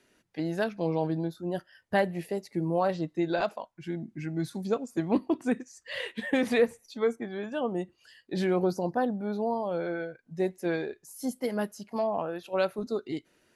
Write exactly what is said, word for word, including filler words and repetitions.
Paysage dont j'ai envie de me souvenir, pas du fait que moi j'étais là, enfin je je me souviens, c'est bon, tu sais, tu vois ce que je veux dire? Mais je ressens pas le besoin, heu, d'être, heu, systématiquement, heu, sur la photo et